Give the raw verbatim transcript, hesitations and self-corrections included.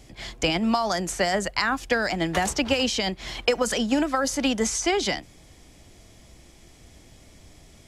Dan Mullen says after an investigation, it was a university decision